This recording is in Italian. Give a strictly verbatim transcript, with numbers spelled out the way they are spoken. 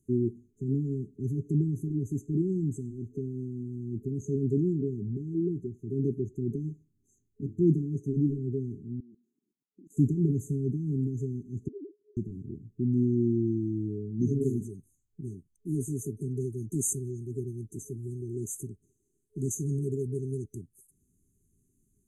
che non hai fatto bene fare questa esperienza, perché conoscere tante lingue è bello, ti offre tante opportunità, e poi tra l'altro dicono che si tende a personalità invece al tempo, quindi diciamo no, io sono sorpreso tantissimo quando chiaramente sto vivendo all'estero, e secondo me dovrebbe rimanere più.